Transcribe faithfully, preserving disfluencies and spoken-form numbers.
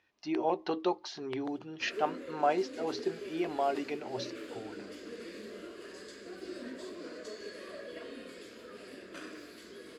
Die orthodoxen Juden stammten meist aus dem ehemaligen Ostpolen.